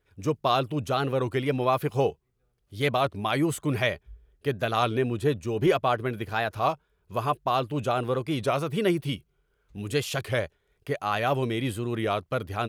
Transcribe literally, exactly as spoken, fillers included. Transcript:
جو پالتو جانوروں کے لیے موافق ہو۔ یہ بات مایوس کن ہے کہ دلال نے مجھے جو بھی اپارٹمنٹ دکھایا تھا وہاں پالتو جانوروں کی اجازت ہی نہیں تھی۔ مجھے شک ہے کہ آیا وہ میری ضروریات پر دھیان